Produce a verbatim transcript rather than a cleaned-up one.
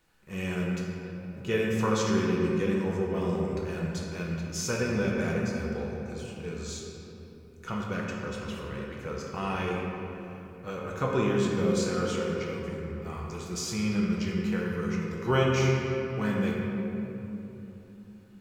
And getting frustrated and getting overwhelmed and, and setting that bad example is, is comes back to Christmas for me, because I, uh, a couple of years ago, Sarah started joking. Um, there's the scene in the Jim Carrey version of The Grinch when they